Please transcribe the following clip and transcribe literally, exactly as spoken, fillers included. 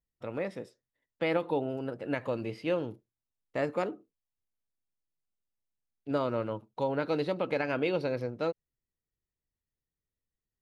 cuatro meses, pero con una, una condición. ¿Sabes cuál? No, no, no, con una condición porque eran amigos en ese entonces.